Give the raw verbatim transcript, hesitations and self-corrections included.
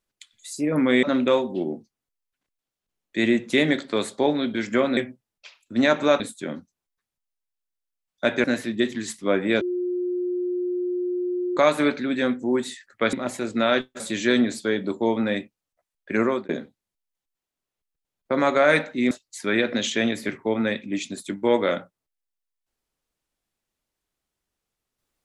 Все мы в этом долгу перед теми, кто с полной убежденностью в неоплатностью опираясь на свидетельство веры, указывает людям путь к осознанию, постижению своей духовной природы, помогает им в свои отношения с Верховной Личностью Бога.